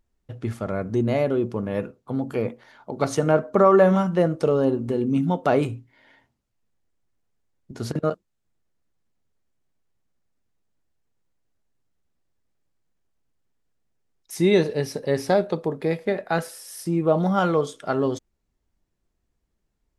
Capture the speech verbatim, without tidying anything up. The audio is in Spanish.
despilfarrar dinero y poner como que ocasionar problemas dentro del, del mismo país. Entonces, no- sí, es, es- exacto, porque es que así vamos a los, a los